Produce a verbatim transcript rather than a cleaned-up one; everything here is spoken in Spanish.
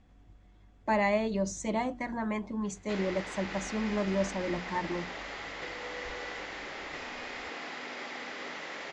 Para ellos será eternamente un misterio la exaltación gloriosa de la carne.